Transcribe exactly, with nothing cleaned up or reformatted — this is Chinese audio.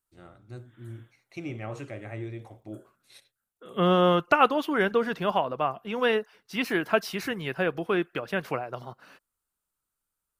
啊，那你听你描述，感觉还有点恐怖。呃，大多数人都是挺好的吧，因为即使他歧视你，他也不会表现出来的嘛。